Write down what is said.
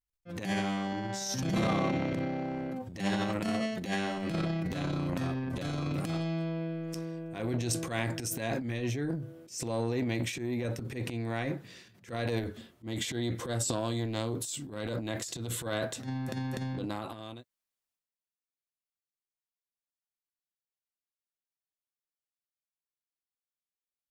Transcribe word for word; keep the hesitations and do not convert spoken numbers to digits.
down, stomp, down, up, down, up, down, up, down, up. I would just practice that measure slowly. Make sure you got the picking right. Try to make sure you press all your notes right up next to the fret, but not on it.